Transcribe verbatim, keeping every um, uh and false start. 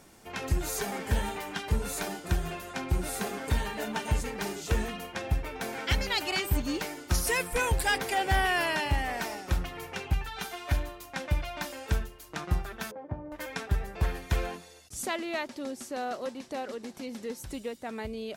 Salut à tous, euh, auditeurs, auditrices de Studio Tamani.